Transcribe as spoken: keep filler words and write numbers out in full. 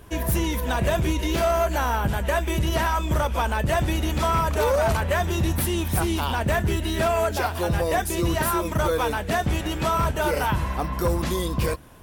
Thief, na dem be the owner, na dem be the ham robber, na dem be the murderer, na dem be the thief, thief, na dem be the owner, na dem be the ham robber, na dem be the murderer. I'm going in.